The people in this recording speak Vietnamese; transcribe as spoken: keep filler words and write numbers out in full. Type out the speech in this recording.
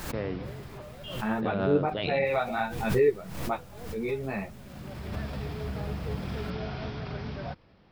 Ok. À, bạn cứ bắt xe bạn à, à thế bạn bạn cứ nghĩ thế này.